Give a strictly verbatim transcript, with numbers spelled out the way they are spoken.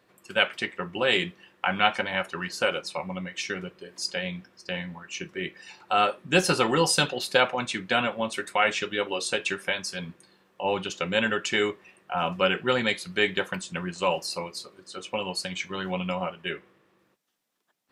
to that particular blade, I'm not going to have to reset it, so I'm going to make sure that it's staying staying where it should be. Uh, this is a real simple step. Once you've done it once or twice, you'll be able to set your fence in, oh, just a minute or two, uh, but it really makes a big difference in the results, so it's, it's just one of those things you really want to know how to do.